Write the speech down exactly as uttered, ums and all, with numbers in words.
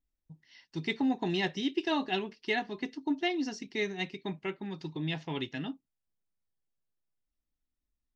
¿Tú qué como comida típica o algo que quieras? Porque es tu cumpleaños, así que hay que comprar como tu comida favorita, ¿no?